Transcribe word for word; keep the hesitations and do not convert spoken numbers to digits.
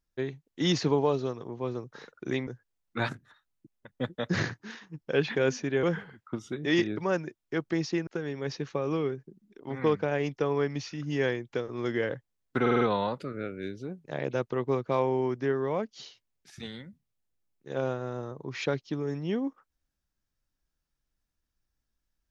Ei, isso, vovózona, vovózona. Lembra? Acho que ela seria. Com E, certeza. mano, eu pensei no também, mas você falou. Eu vou Hum, colocar então o M C Rian então, no lugar. pronto, beleza. Aí dá pra eu colocar o The Rock, Sim. ah, o Shaquille O'Neal